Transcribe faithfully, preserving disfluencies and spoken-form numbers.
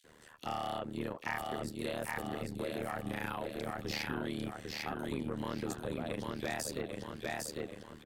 Um, you know, after his death and, and where they are now, they are Bashiri, uh, Queen Ramonda played by Angela Bassett.